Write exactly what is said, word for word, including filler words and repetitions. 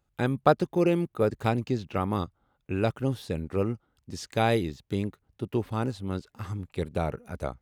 اَمہِ پتہٕ کوٚر أمۍ قٲد خانہٕ کِس ڈرامہ لکھنؤ سینٹرل، دی سکائی از پنک تہٕ طوفانَس منٛز اَہَم کِردار ادا۔